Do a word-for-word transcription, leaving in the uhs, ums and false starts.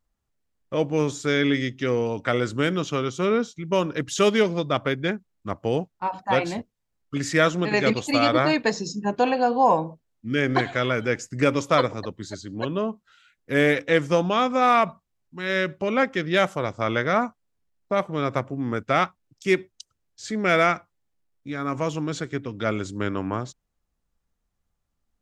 όπως έλεγε και ο καλεσμένος ώρες-ώρες. Λοιπόν, επεισόδιο ογδόντα πέντε, να πω. Αυτά εντάξει. Είναι. Πλησιάζουμε ε, την εκατοστάρα. Γιατί το είπες εσύ, θα το έλεγα εγώ. Ναι, ναι, καλά, εντάξει. Την εκατοστάρα θα το πεις εσύ μόνο. Ε, εβδομάδα ε, πολλά και διάφορα θα έλεγα. Θα έχουμε να τα πούμε μετά. Και σήμερα, για να βάζω μέσα και τον καλεσμένο μας,